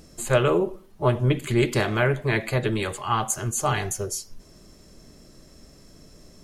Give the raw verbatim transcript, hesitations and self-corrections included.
Fellow und Mitglied der American Academy of Arts and Sciences.